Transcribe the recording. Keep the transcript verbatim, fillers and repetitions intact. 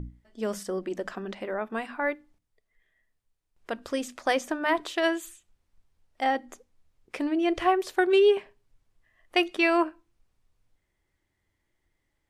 You'll still be the commentator of my heart. But please play some matches at convenient times for me. Thank you.